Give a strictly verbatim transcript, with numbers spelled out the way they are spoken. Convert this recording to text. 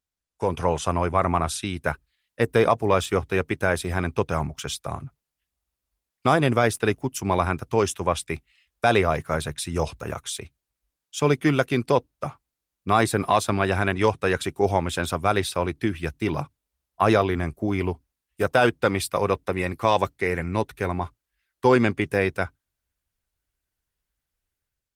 Control sanoi varmana siitä, ettei apulaisjohtaja pitäisi hänen toteamuksestaan. Nainen väisteli kutsumalla häntä toistuvasti väliaikaiseksi johtajaksi. Se oli kylläkin totta. Naisen asema ja hänen johtajaksi kohoamisensa välissä oli tyhjä tila, ajallinen kuilu ja täyttämistä odottavien kaavakkeiden notkelma, toimenpiteitä